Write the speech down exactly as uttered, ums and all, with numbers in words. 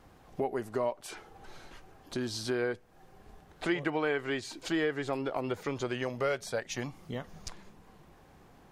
what we've got is uh, three double aviaries, three aviaries on the on the front of the young bird section. Yeah.